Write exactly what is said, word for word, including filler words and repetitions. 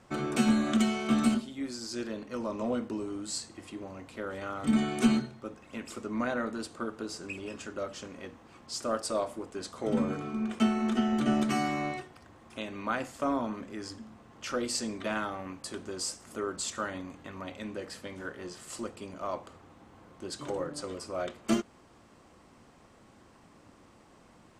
He uses it in Illinois blues if you want to carry on, but for the matter of this purpose in the introduction, it starts off with this chord, and my thumb is tracing down to this third string and my index finger is flicking up this chord, so it's like